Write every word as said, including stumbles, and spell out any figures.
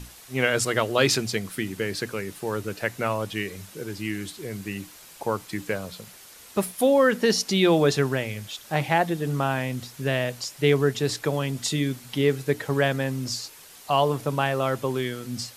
you know, as like a licensing fee, basically, for the technology that is used in the Quark two thousand. Before this deal was arranged, I had it in mind that they were just going to give the Karemans all of the Mylar balloons